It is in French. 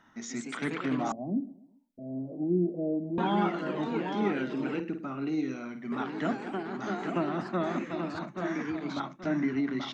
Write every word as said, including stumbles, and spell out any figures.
Et c'est très très marrant. Euh, oui, euh, moi, euh, aujourd'hui, euh, j'aimerais te parler euh, de Martin. Martin, Martin Léry Richard.